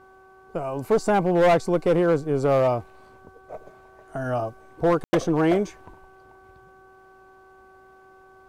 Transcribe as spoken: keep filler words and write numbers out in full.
Uh, the first sample we'll actually look at here is, is our, uh, our uh, pour condition range.